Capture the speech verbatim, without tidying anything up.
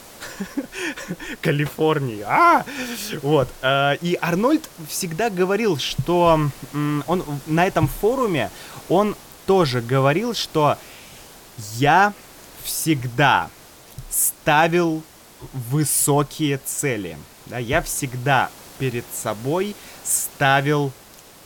Калифорнии. А! Вот. И Арнольд всегда говорил, что он на этом форуме, он тоже говорил, что я всегда ставил высокие цели. Да, я всегда перед собой ставил